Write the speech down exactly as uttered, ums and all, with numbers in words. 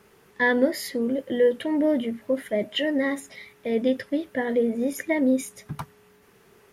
À Mossoul, le tombeau du prophète Jonas est détruit par les islamistes.